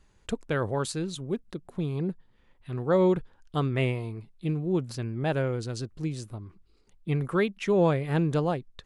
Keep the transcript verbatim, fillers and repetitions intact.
took their horses with the queen, and rode a-maying in woods and meadows as it pleased them, in great joy and delight.